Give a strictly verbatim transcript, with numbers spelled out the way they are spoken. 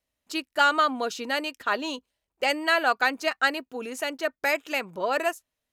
जीं कामां मशिनांनी खालीं तेन्ना लोकांचें आनी पुलिसांचें पेटलें भऱच.